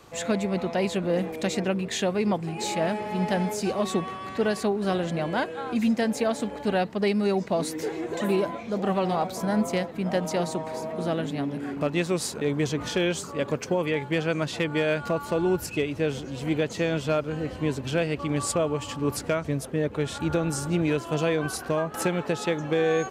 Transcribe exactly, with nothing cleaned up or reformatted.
Przychodzimy tutaj, żeby w czasie Drogi Krzyżowej modlić się w intencji osób, które są uzależnione i w intencji osób, które podejmują post, czyli dobrowolną abstynencję, w intencji osób uzależnionych. Pan Jezus, jak bierze krzyż, jako człowiek bierze na siebie to, co ludzkie i też dźwiga ciężar, jakim jest grzech, jakim jest słabość ludzka, więc my jakoś idąc z nimi, rozważając to, chcemy też jakby